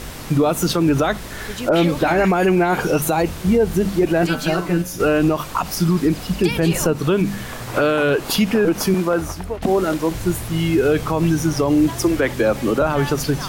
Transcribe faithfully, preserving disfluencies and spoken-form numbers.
Du hast es schon gesagt. Ähm, deiner Meinung nach seid ihr, sind die Atlanta Falcons äh, noch absolut im Titelfenster drin? Äh, Titel bzw. Super Bowl, ansonsten ist die äh, kommende Saison zum Wegwerfen, oder? Habe ich das richtig